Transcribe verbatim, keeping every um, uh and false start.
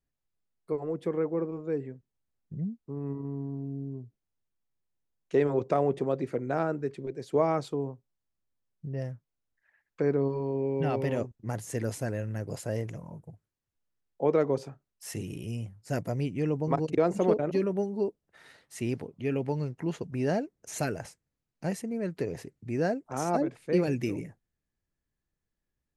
con muchos recuerdos de ellos. ¿Mm? Mm, que a mí me gustaba mucho Mati Fernández, Chupete Suazo, Ya. No, pero pero Marcelo Sala era una cosa de loco. otra cosa. Sí, o sea, para mí yo lo Más pongo que Iván incluso, yo Zamorano, lo pongo, sí, po, yo lo pongo incluso Vidal, Salas. A ese nivel te voy a decir. Vidal, ah, Sal y perfecto. Valdivia.